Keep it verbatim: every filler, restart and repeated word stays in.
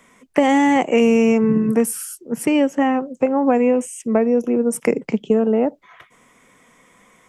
Ta- em, des- sí, o sea, tengo varios, varios libros que, que quiero leer.